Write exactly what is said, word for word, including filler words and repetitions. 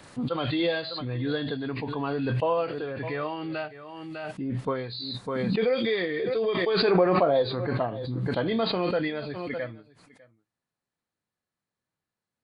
Matías, me ayuda a entender un poco más del deporte, ver qué onda, y pues, y pues yo creo que tú puedes ser bueno para eso. ¿Qué tal? ¿Que te animas o no te animas a explicarme?